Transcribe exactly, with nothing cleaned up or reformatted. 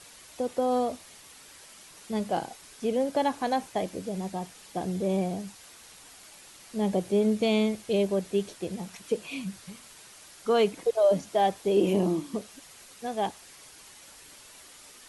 人と、なんか、自分から話すタイプじゃなかったんで、なんか全然英語できてなくて、すごい苦労したっていう。なんか、